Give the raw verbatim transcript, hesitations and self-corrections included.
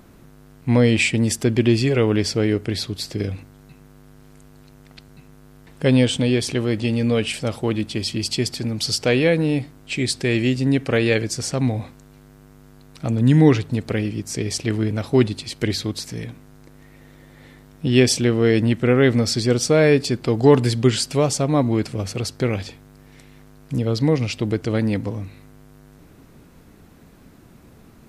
Мы еще не стабилизировали свое присутствие. Конечно, если вы день и ночь находитесь в естественном состоянии, чистое видение проявится само. Оно не может не проявиться, если вы находитесь в присутствии. Если вы непрерывно созерцаете, то гордость божества сама будет вас распирать. Невозможно, чтобы этого не было.